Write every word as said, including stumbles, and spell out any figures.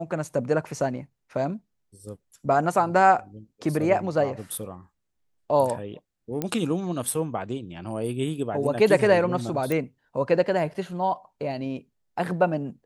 ممكن استبدلك في ثانيه، فاهم؟ بالظبط. بقى الناس عندها كبرياء يوصلوا لبعض مزيف. بسرعة. دي اه. حقيقة، وممكن يلوموا نفسهم بعدين، يعني هو يجي يجي هو بعدين كده أكيد كده هيلوم هيلوم نفسه نفسه. بعدين، هو كده كده هيكتشف ان هو يعني اغبى من